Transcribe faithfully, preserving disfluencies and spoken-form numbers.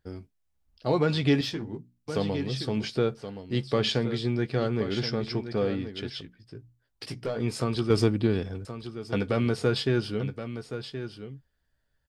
Evet. Ama bence gelişir bu zamanla. Sonuçta ilk başlangıcındaki haline göre şu an çok daha iyi ChatGPT. Bir tık daha insancıl yazabiliyor yani. Hani ben mesela şey yazıyorum.